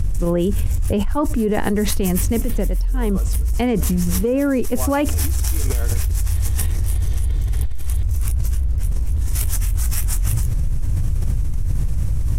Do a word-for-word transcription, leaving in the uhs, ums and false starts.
They help you to understand snippets at a time, and it's very, it's like,